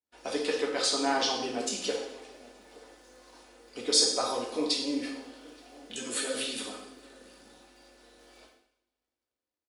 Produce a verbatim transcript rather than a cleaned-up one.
avec quelques personnages emblématiques, mais que cette parole continue de nous faire vivre